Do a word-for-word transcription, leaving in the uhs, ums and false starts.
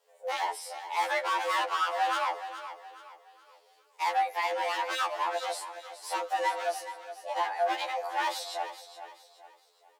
Yes, everybody had a bottle at home. Every family had a bottle. That was just something that was, you know, it wasn't even questioned.